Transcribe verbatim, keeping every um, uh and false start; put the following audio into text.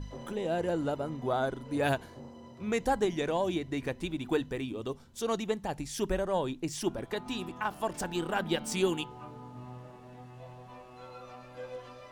nucleare all'avanguardia. Metà degli eroi e dei cattivi di quel periodo sono diventati supereroi e super cattivi a forza di radiazioni